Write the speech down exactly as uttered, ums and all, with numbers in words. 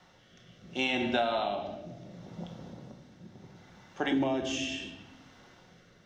And uh, pretty much